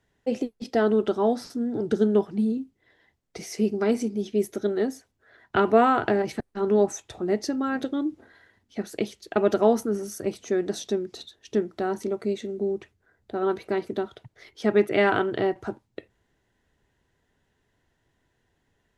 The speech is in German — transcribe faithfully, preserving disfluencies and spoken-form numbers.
Tatsächlich da nur draußen und drin noch nie. Deswegen weiß ich nicht, wie es drin ist. Aber äh, ich war nur auf Toilette mal drin. Ich habe es echt, aber draußen ist es echt schön. Das stimmt, stimmt. Da ist die Location gut. Daran habe ich gar nicht gedacht. Ich habe jetzt eher an äh, Pa-